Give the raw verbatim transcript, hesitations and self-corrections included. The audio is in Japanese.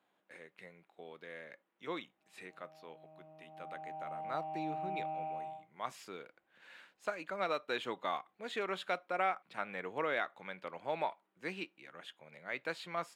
えー、健康で良い生活を送っていただけたらなっていうふうに思います。さあいかがだったでしょうか。もしよろしかったらチャンネルフォローやコメントの方もぜひよろしくお願いいたします。